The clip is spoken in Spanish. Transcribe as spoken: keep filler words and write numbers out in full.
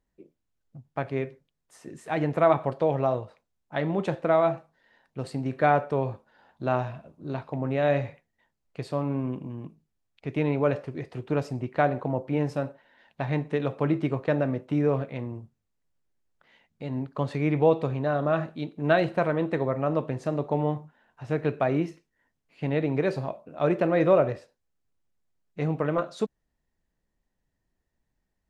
para que se- se- hayan trabas por todos lados. Hay muchas trabas, los sindicatos, las, las comunidades que son, mm, que tienen igual estru- estructura sindical en cómo piensan, la gente, los políticos que andan metidos en, en conseguir votos y nada más, y nadie está realmente gobernando pensando cómo hacer que el país genere ingresos. A- Ahorita no hay dólares, es un problema súper.